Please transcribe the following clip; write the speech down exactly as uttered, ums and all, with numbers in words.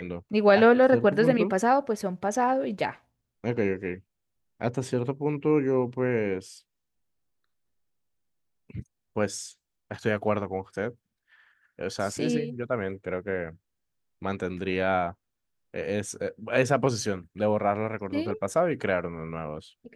Igual lo- Hasta los cierto recuerdos de mi punto. pasado pues son pasado y ya. Ok, ok. Hasta cierto punto yo pues, pues estoy de acuerdo con usted. O sea, sí, sí, Sí, yo también creo que mantendría e- es, eh, esa posición de borrar los recuerdos sí. del pasado y crear unos nuevos.